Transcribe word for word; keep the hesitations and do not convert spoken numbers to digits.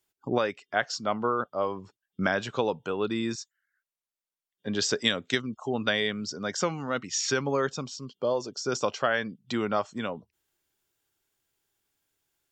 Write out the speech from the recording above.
like X number of magical abilities and just, you know, give them cool names, and like some of them might be similar to some, some spells exist. I'll try and do enough, you know,